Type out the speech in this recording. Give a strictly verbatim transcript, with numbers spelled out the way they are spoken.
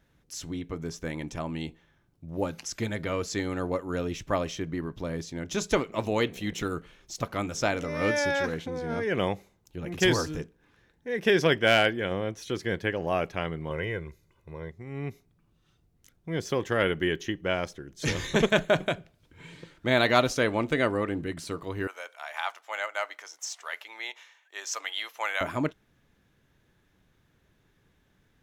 sweep of this thing and tell me what's going to go soon or what really should, probably should be replaced, you know, just to avoid future stuck on the side of the road yeah, situations, you know. Uh, you know. You're like, it's case, worth it. In a case like that, you know, it's just going to take a lot of time and money, and I'm like, hmm, I'm going to still try to be a cheap bastard, so... Man, I got to say, one thing I wrote in big circle here that I have to point out now because it's striking me is something you've pointed out. How much